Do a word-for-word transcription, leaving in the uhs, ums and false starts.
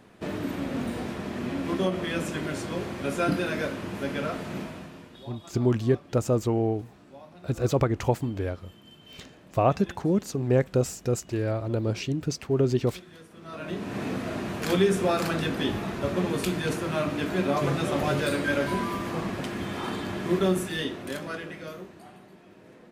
Und simuliert, dass er so, als, als ob er getroffen wäre. Wartet kurz und merkt, dass, dass der an der Maschinenpistole sich auf